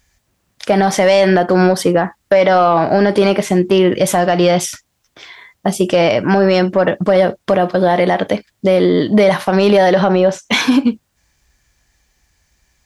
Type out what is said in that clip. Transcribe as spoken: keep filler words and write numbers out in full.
que no se venda tu música, pero uno tiene que sentir esa calidez. Así que muy bien por, por, por apoyar el arte del, de la familia, de los amigos.